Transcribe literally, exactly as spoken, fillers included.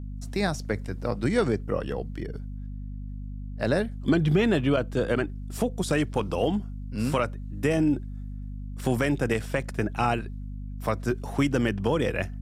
det aspektet, ja, då gör vi ett bra jobb ju. Eller? Men du menar du att äh, men, fokus är ju på dem mm. för att den förväntade effekten är för att skydda medborgare?